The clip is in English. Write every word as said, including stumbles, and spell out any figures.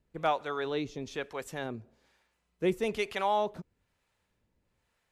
about their relationship with him. They think it can all